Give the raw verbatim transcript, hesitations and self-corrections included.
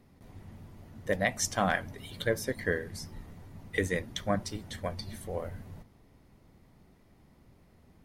The next time the eclipse occurs is in twenty twenty-four.